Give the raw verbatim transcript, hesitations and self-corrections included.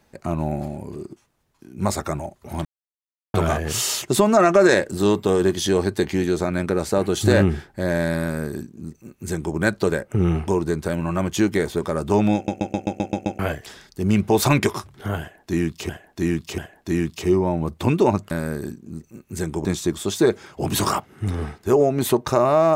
あのまさかのお話とか、はい、そんな中でずっと歴史を経てきゅうじゅうさんねんからスタートして、うんえー、全国ネットでゴールデンタイムの生中継、それからドーム、はい、で民放さん局っていうけ、はい、っていうけ、っていう ケーワン はどんどん、えー、全国展していく。そして大晦日、うん、で大晦日